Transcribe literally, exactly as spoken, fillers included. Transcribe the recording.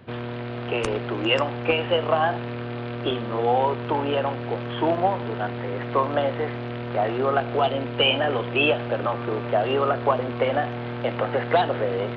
que tuvieron que cerrar y no tuvieron consumo durante estos meses que ha habido la cuarentena, los días, perdón, que, que ha habido la cuarentena. Entonces, claro, se,